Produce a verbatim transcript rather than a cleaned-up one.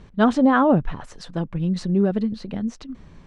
Not an hour passes without bringing some new evidence against him.